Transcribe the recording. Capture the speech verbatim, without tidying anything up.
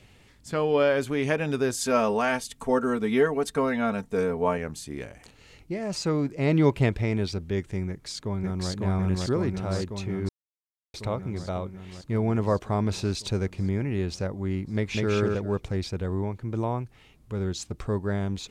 So uh, as we head into this uh, last quarter of the year, what's going on at the Y M C A? Yeah, so annual campaign is a big thing that's going on right now, and it's really tied to talking about, you know, one of our promises to the community is that we make sure that we're a place that everyone can belong, whether it's the programs